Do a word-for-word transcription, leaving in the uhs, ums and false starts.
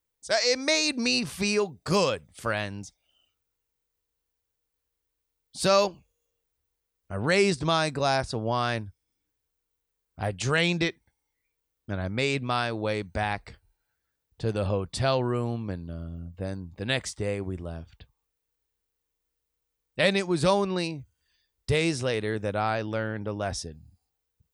So it made me feel good, friends. So I raised my glass of wine. I drained it, and I made my way back to the hotel room, and uh, then the next day we left. And it was only days later that I learned a lesson